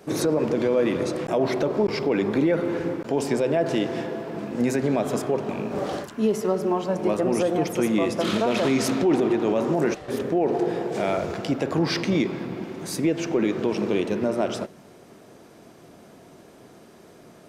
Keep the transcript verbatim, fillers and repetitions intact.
В целом договорились. А уж в такой школе грех после занятий не заниматься спортом. Есть возможность детям возможность заняться то, что спортом. Есть. Мы правда? Должны использовать эту возможность. Спорт, какие-то кружки. Свет в школе должен гореть однозначно.